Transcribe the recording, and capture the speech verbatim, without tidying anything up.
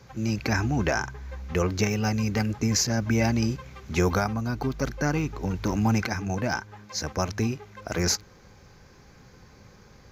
nikah muda. Dul Jailani dan Tisa Biani juga mengaku tertarik untuk menikah muda seperti Rizky